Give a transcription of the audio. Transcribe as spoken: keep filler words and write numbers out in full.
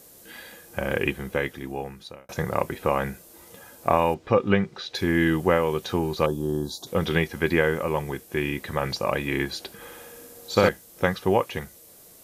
uh, even vaguely warm, so I think that'll be fine. I'll put links to where all the tools I used underneath the video, along with the commands that I used. So, thanks for watching.